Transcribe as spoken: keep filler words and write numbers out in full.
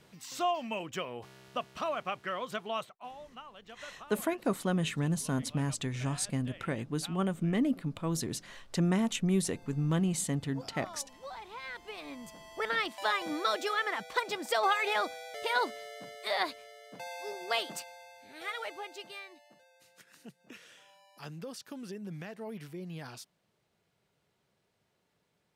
So, Mojo, the Powerpuff Girls have lost all knowledge of their power. The Franco-Flemish Renaissance master Josquin de Prez was one of many composers to match music with money-centered text. Whoa, what happened? When I find Mojo, I'm gonna punch him so hard he'll... he'll... Uh, wait, how do I punch again? And thus comes in the Metroidvania